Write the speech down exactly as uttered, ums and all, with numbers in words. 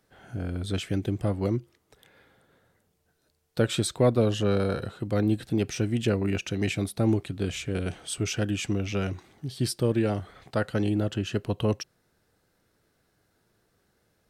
ze świętym Pawłem. Tak się składa, że chyba nikt nie przewidział jeszcze miesiąc temu, kiedy się słyszeliśmy, że historia tak, a nie inaczej się potoczy.